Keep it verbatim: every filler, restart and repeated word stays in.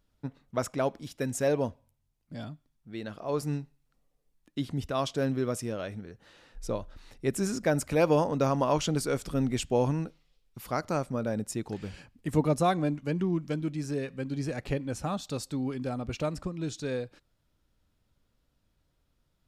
Was glaube ich denn selber? Ja. Wie nach außen ich mich darstellen will, was ich erreichen will. So, jetzt ist es ganz clever und da haben wir auch schon des Öfteren gesprochen. Frag doch mal deine Zielgruppe. Ich wollte gerade sagen, wenn, wenn, du, wenn, du diese, wenn du diese Erkenntnis hast, dass du in deiner Bestandskundenliste